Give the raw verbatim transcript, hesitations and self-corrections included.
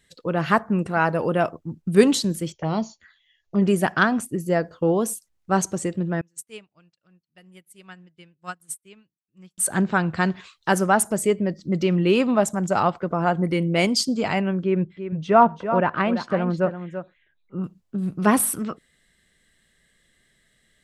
oder hatten gerade oder wünschen sich das. Und diese Angst ist sehr groß, was passiert mit meinem System. Und, und wenn jetzt jemand mit dem Wort System nichts anfangen kann, also was passiert mit, mit dem Leben, was man so aufgebaut hat, mit den Menschen, die einen umgeben, Job, Job oder Einstellung, oder Einstellung und so. Was...